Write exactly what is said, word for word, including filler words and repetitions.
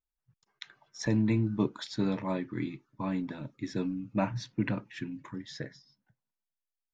Sending books to the library binder is a mass production process.